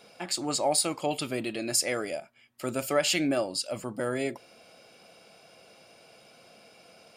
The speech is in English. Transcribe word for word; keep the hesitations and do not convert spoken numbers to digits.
Flax was also cultivated in this area for the threshing mills of Ribeira Grande.